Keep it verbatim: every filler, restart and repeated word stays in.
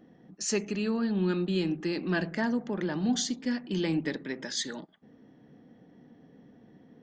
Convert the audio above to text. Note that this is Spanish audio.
Se crió en un ambiente marcado por la música y la interpretación.